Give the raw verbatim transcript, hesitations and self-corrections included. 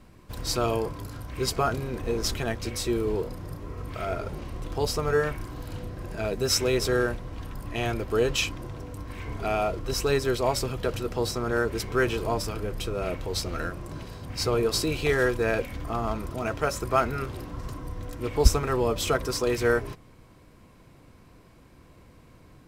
So this button is connected to uh, the pulse limiter, uh, this laser, and the bridge. Uh, this laser is also hooked up to the pulse limiter. This bridge is also hooked up to the pulse limiter. So you'll see here that um, when I press the button, the pulse limiter will obstruct this laser.